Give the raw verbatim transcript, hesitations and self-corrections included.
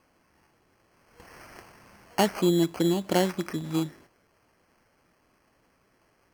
афина кино праздник любви